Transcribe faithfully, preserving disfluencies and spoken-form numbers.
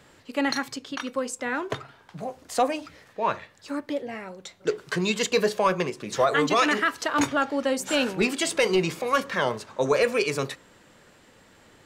You're going to have to keep your voice down. What? Sorry? Why? You're a bit loud. Look, can you just give us five minutes, please, right? And We're you're going to have to unplug all those things. We've just spent nearly five pounds or whatever it is on...